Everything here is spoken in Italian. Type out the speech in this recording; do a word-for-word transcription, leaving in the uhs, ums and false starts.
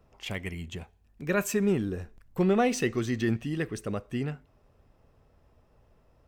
Cià grigia. Grazie mille. Come mai sei così gentile questa mattina?